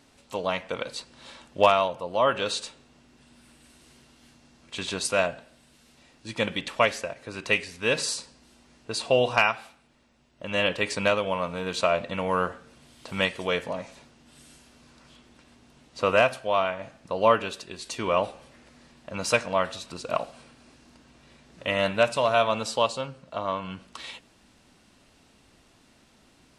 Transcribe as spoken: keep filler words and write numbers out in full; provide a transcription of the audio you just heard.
the length of it, while the largest, which is just that, is going to be twice that, because it takes this, this whole half, and then it takes another one on the other side in order to make the wavelength. So that's why the largest is two L, and the second largest is L. And that's all I have on this lesson. Um,